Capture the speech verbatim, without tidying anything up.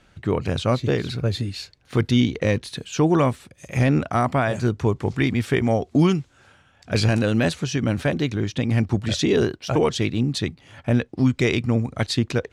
gjort deres opdagelser. Præcis. Fordi at Sokolov, han arbejdede ja. på et problem i fem år uden, altså han lavede en masse forsøg, man fandt ikke løsningen. Han publicerede ja. stort set ingenting. Han udgav ikke nogen artikler